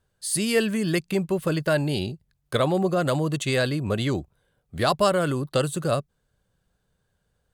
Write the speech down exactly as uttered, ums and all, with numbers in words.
CLV లెక్కింపు ఫలితాన్ని క్రమముగా నమోదు చేయాలి మరియు వ్యాపారాలు తరచుగా.